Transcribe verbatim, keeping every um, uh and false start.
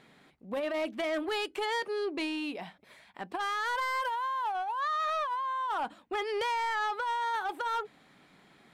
Way back then we couldn't be apart at all. We never thought